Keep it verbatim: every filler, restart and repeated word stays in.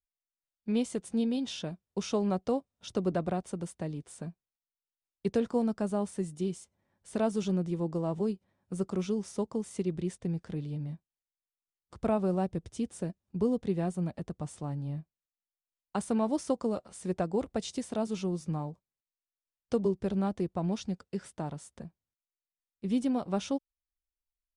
Месяц не меньше ушел на то, чтобы добраться до столицы. И только он оказался здесь, сразу же над его головой закружил сокол с серебристыми крыльями. К правой лапе птицы было привязано это послание. А самого сокола Святогор почти сразу же узнал. То был пернатый помощник их старосты. Видимо, вошел